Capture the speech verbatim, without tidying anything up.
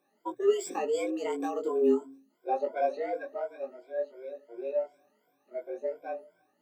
Luis Javier Miranda Ortuño. Las operaciones de parte de las Naciones Unidas representan